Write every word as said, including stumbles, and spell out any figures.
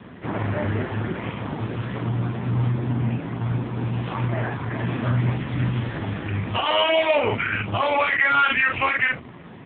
Oh! Oh my God, you're fucking...